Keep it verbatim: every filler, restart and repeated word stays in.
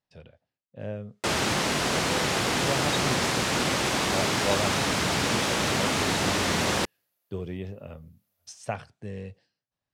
تره دوره سخت